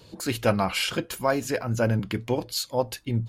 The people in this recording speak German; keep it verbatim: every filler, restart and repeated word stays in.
zog sich danach schrittweise an seinen Geburtsort im